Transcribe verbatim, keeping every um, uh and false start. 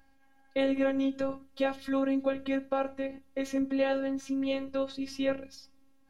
El granito, que aflora en cualquier parte, es empleado en cimientos y cierres.